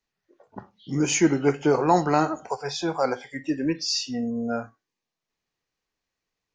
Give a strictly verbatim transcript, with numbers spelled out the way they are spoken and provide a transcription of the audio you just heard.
Monsieur le docteur Lamblin, professeur à la faculté de médecine.